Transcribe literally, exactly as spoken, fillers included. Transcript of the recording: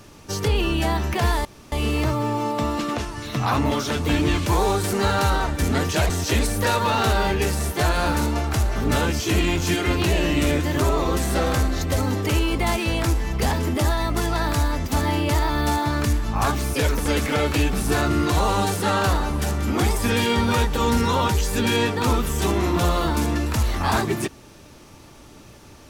А может и не поздно начать с чистого листа. В ночи чернеет роза, что ты дарил, когда была твоя. А в сердце кровит заноза, мысли в эту ночь сведут с ума. А где